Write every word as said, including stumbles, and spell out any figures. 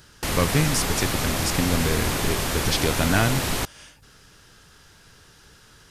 רבים, ספציפית הם מתעסקים גם בתשתיות ענן.